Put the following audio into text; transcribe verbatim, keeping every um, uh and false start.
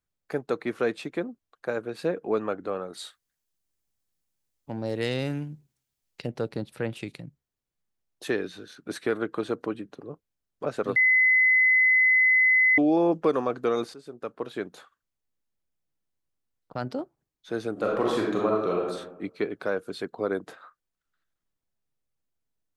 Kentucky Fried Chicken, K F C o en McDonald's. Comer en Kentucky Fried Chicken. Sí, es, es, es que es rico ese pollito, ¿no? Va a ser Sí. Hubo, bueno, McDonald's sesenta por ciento. ¿Cuánto? Sesenta por ciento McDonald's y que K F C cuarenta.